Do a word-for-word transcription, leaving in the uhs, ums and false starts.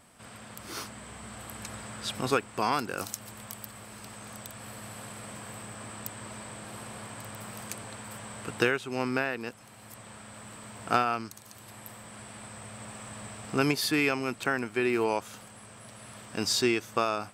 Smells like Bondo. But there's the one magnet. Um, let me see, I'm going to turn the video off and see if uh,